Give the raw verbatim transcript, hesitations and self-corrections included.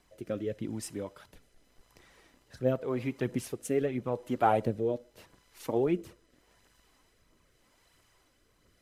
Liebe auswirkt. Ich werde euch heute etwas erzählen über die beiden Worte Freude